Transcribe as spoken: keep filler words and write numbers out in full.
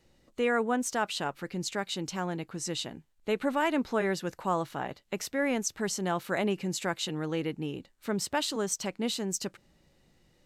They are a one-stop shop for construction talent acquisition. They provide employers with qualified, experienced personnel for any construction-related need, from specialist technicians to